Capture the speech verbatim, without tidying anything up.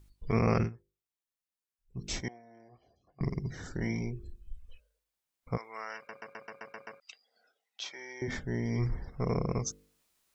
one, two, three, four, two, three, four.